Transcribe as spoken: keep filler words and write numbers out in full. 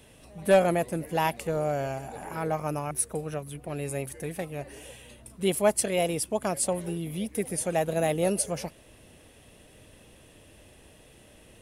de remettre une plaque là, euh, en leur honneur du cours aujourd'hui pour les inviter. Fait que des fois, tu réalises pas quand tu sauves des vies, tu es sur l'adrénaline, tu vas chercher